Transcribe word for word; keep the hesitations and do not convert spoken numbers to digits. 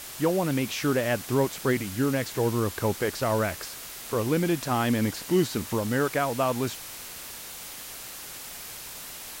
you'll want to make sure to add throat spray to your next order of Cofix R X. For a limited time and exclusive for America Out Loud listeners,